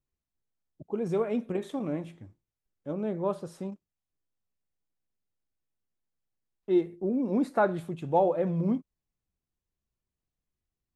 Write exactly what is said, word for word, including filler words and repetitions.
O Coliseu é impressionante, cara. É um negócio assim. E um, um estádio de futebol é muito.